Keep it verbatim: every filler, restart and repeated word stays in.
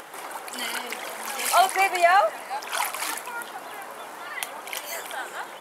Nee. Alle twee bij jou? Ja.